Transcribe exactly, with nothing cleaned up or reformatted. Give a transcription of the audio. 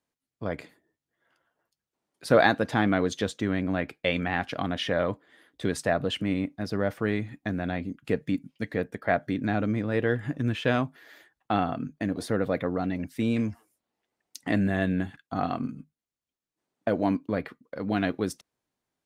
Like so at the time, I was just doing, like, a match on a show to establish me as a referee, and then I get beat the get the crap beaten out of me later in the show, um, and it was sort of like a running theme, and then, um, at one like, when it was